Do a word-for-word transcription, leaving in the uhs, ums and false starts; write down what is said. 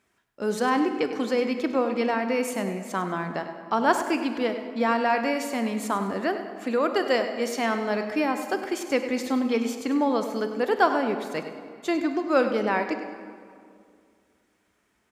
Özellikle kuzeydeki bölgelerde yaşayan insanlarda, Alaska gibi yerlerde yaşayan insanların Florida'da yaşayanlara kıyasla kış depresyonu geliştirme olasılıkları daha yüksek. Çünkü bu bölgelerde